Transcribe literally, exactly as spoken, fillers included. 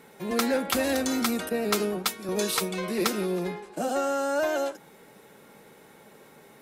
ولو كان يطيروا واش نديروا.